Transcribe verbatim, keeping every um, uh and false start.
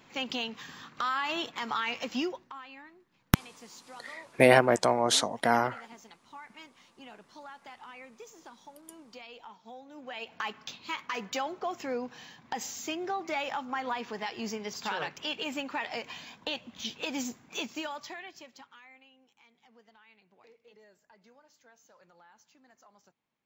thinking, I am I. If you iron and it's a struggle. 你係咪當我傻㗎？ You know, to pull out that iron, this is a whole new day, a whole new way. I can't, I don't go through a single day of my life without using this product. It is incredible. It, it, it is, it's the alternative to ironing and, and with an ironing board. It, it is. I do want to stress, so in the last two minutes, almost a